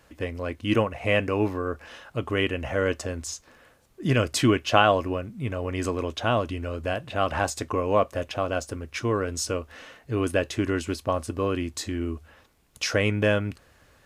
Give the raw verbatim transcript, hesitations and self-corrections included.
thing. Like, you don't hand over a great inheritance, you know, to a child when, you know, when he's a little child. You know, that child has to grow up, that child has to mature. And so it was that tutor's responsibility to train them.